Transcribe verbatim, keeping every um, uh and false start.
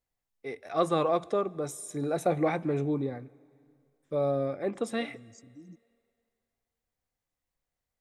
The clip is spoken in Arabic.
إيه، اظهر اكتر، بس للاسف الواحد مشغول يعني. فانت صحيح.